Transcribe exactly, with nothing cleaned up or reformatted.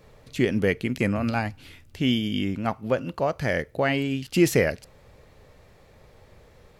chuyện về kiếm tiền online thì Ngọc vẫn có thể quay chia sẻ